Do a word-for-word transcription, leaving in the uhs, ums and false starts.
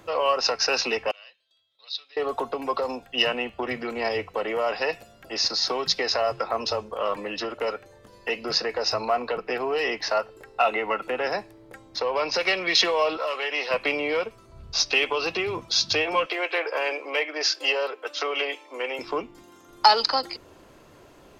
और सक्सेस लेकर आए। वसुधैव कुटुंबकम यानी पूरी दुनिया एक परिवार है। इस सोच के साथ हम सब मिलजुल कर एक दूसरे का सम्मान करते हुए एक साथ आगे बढ़ते रहे। So once again wish you all a very happy new year. Stay positive, stay motivated and make this year truly meaningful. Alka